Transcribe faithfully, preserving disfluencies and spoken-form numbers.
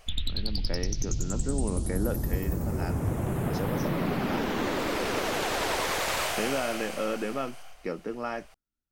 Đấy là một cái kiểu nó rất là cái lợi thế để mà làm cho các sản phẩm. Thế là nếu, nếu mà kiểu tương lai